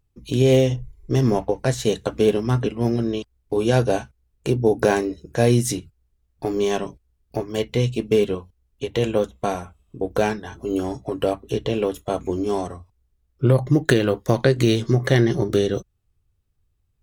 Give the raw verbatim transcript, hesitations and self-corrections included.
Yee me moko kacel i kabedo ma kilwongo ni Buyaga ki Bugangaizi omyero omedde ki bedo ite loc pa Buganda onyo odok ite loc pa Bunyoro. Lok mukelo pokegi mukene obedo